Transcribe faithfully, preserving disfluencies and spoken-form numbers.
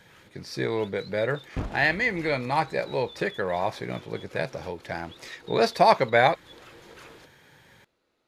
You can see a little bit better. I am even going to knock that little ticker off so you don't have to look at that the whole time. Well, let's talk about